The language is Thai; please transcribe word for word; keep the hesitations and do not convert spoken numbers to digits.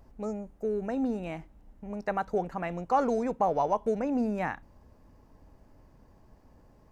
มึงกูไม่มีไงมึงจะมาทวงทำไมมึงก็รู้อยู่เปล่าวะว่ากูไม่มีอ่ะ